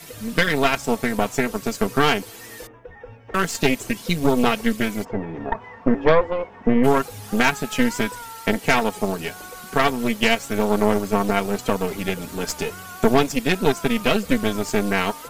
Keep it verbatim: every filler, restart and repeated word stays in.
very last little thing about San Francisco crime. There are states that he will not do business in anymore. New Jersey, New York, Massachusetts, and California. Probably guessed that Illinois was on that list, although he didn't list it. The ones he did list that he does do business in now